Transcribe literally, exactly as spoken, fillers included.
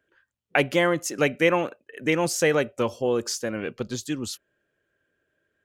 I guarantee, like they don't they don't say like the whole extent of it, but this dude was